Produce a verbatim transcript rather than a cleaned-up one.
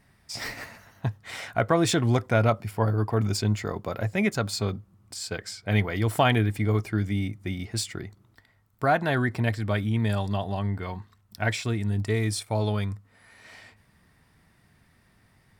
I probably should have looked that up before I recorded this intro, but I think it's episode six. Anyway, you'll find it if you go through the, the history. Brad and I reconnected by email not long ago, actually in the days following